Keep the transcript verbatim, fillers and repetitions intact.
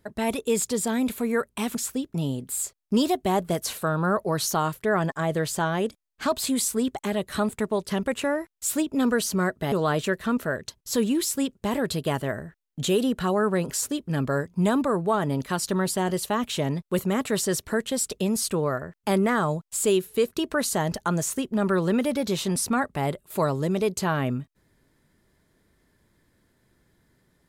Our bed is designed for your every sleep needs. Need a bed that's firmer or softer on either side? Helps you sleep at a comfortable temperature? Sleep Number Smart Bed visualize your comfort, so you sleep better together. J D Power ranks Sleep Number number one in customer satisfaction with mattresses purchased in-store. And now, save fifty percent on the Sleep Number Limited Edition Smart Bed for a limited time.